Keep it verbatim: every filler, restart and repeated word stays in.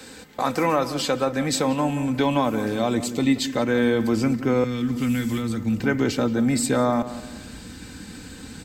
Antrenorul a spus și a dat demisia un om de onoare, Alex Pelici, care, văzând că lucrurile nu evoluează cum trebuie, și-a demisia